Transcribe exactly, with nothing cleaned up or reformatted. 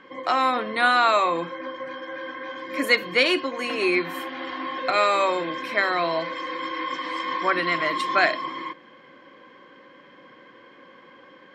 Oh no. Because if they believe... Oh, Carol. What an image. But...